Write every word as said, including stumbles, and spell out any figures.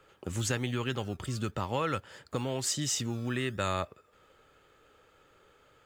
vous améliorer dans vos prises de parole, comment aussi, si vous voulez, bah